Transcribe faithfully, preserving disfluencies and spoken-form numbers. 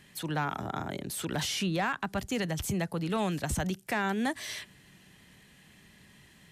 sulla, sulla scia, a partire dal sindaco di Londra Sadiq Khan,